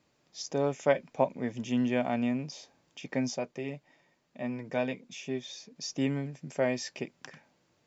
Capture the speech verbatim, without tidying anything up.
Stir Fried Pork with Ginger Onions Chicken Satay and Garlic Chives Steamed Rice Cake